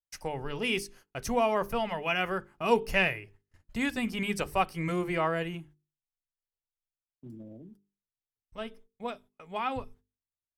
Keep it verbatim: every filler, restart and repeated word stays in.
release, a two-hour film or whatever, okay. Do you think he needs a fucking movie already? No. Like, what? Why?